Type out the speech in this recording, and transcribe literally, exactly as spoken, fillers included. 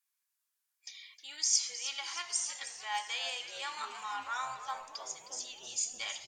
Yusef di lḥebs, mbeɛd ayagi, meṛṛa tameṭṭut n Sidi-s terka.